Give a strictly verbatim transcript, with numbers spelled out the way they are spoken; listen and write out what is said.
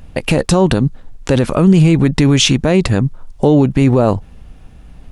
Ket told him that if only he would do as she bade him, all would be well.